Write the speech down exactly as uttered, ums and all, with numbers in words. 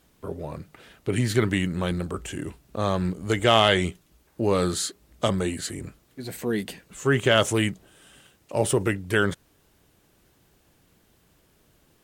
number one, but he's going to be my number two. Um, the guy was amazing. He's a freak. Freak athlete. Also a big Darren